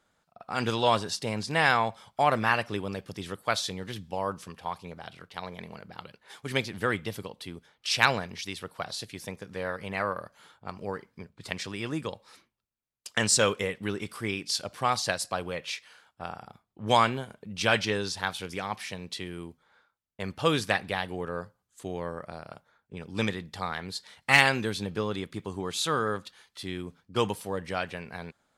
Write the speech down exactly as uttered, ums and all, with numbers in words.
under the law as it stands now, automatically when they put these requests in, you're just barred from talking about it or telling anyone about it, which makes it very difficult to challenge these requests if you think that they're in error um, or you know, potentially illegal. And so it really it creates a process by which, uh, one, judges have sort of the option to impose that gag order for uh, you know, limited times, and there's an ability of people who are served to go before a judge and, and